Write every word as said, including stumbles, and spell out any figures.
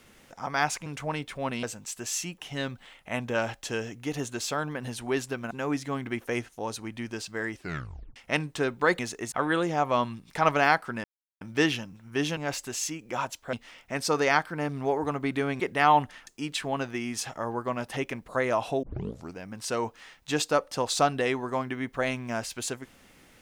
I'm asking twenty twenty to seek him and uh, to get his discernment and his wisdom, and I know he's going to be faithful as we do this very thing. And to break is, is I really have um kind of an acronym. Vision, vision us to seek God's presence. And so the acronym and what we're going to be doing, get down each one of these, or we're going to take and pray a hope over them. And so just up till Sunday, we're going to be praying uh, specific